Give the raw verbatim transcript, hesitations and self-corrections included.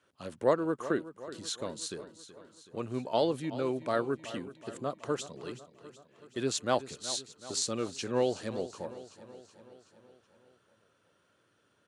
I've brought a recruit, Gisconsil, one whom all of you know by repute, if not personally. It is Malchus, the son of General Hamilcar.